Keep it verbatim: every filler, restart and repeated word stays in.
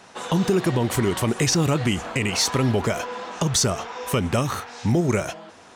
Amptelike bankvernoot van S A Rugby en die Springbokke. Absa, vandag, môre.